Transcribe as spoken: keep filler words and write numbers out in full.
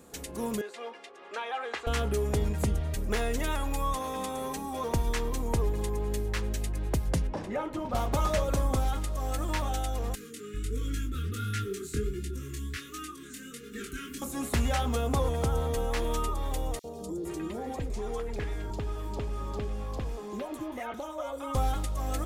Gumeso na yare sado ninti menya wo yantu baba Oluwa Oluwa Olu baba osu Susu ya mamo yantu baba Oluwa